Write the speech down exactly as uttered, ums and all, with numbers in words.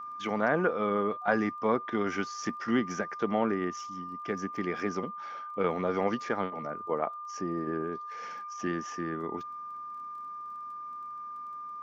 Journal, heu, à l'époque, heu, je sais plus exactement les si quelles étaient les raisons. Heu, on avait envie de faire un journal, voilà. C'est c'est c'est au